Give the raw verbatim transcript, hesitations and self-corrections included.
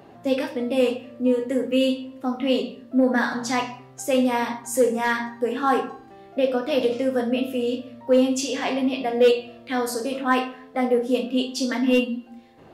về các vấn đề như tử vi, phong thủy, mùa màng âm trạch, xây nhà, sửa nhà, cưới hỏi. Để có thể được tư vấn miễn phí, quý anh chị hãy liên hệ đặt lịch theo số điện thoại đang được hiển thị trên màn hình.